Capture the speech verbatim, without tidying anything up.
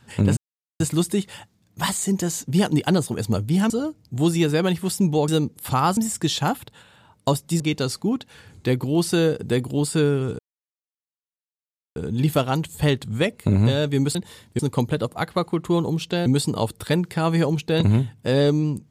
Mhm. Das ist lustig. Was sind das, wie haben die andersrum erstmal, wie haben sie, wo sie ja selber nicht wussten, boah, diese Phasen, sie es geschafft, aus diesem geht das gut, der große, der große Lieferant fällt weg, mhm. äh, wir müssen wir müssen komplett auf Aquakulturen umstellen, wir müssen auf Trendkaviar umstellen, mhm. ähm,